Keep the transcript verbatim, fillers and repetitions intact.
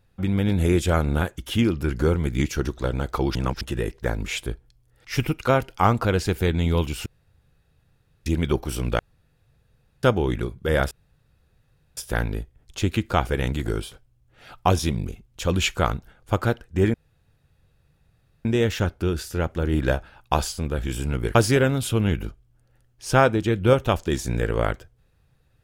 Bilmenin heyecanına iki yıldır görmediği çocuklarına kavuşması de eklenmişti. Stuttgart Ankara seferinin yolcusu yirmi dokuzunda. Kısa boylu, beyaz tenli, çekik kahverengi gözlü. Azimli, çalışkan fakat derinde yaşattığı ıstıraplarıyla aslında hüzünlü bir. Haziran'ın sonuydu. Sadece dört hafta izinleri vardı.